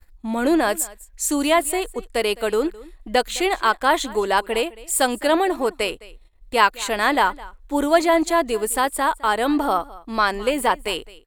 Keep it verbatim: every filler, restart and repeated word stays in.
म्हणूनच सूर्याचे उत्तरेकडून दक्षिण आकाशगोलाकडे संक्रमण होते त्या क्षणाला पूर्वजांच्या दिवसाचा आरंभ मानले जाते.